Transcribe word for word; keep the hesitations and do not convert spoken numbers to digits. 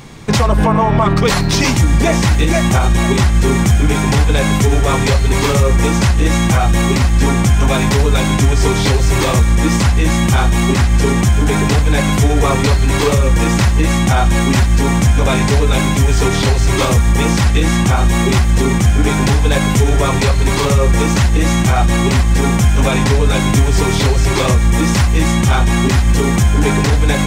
Tryna front on my click, cheese. This is how we do. We make a move and act a fool while we up in the club. This is how we do. Nobody do it like we do it, so show us some love. This is how we do. We make a move and act a fool while we up in the club. This is how we do. Nobody do it like we do it, so show us some love. This is how we do. We make a move and act a fool while we up in the club. This is how we do. Nobody do it like we do it, so show us some love. This is how we do. We make a move and act